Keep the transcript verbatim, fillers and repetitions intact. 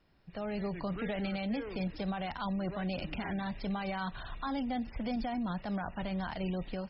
တော်ရီကိုကွန်ပျူတာအနေနဲ့နှစ်စဉ်ကျင်းပတဲ့အောင်မေပေါ်နေ့အခမ်းအနားကျင်းပရာအာလင်တန်စစ်တင်ချိုင်းမှာသမ္မတဘိုင်ဒန်ကအဲဒီလိုပြော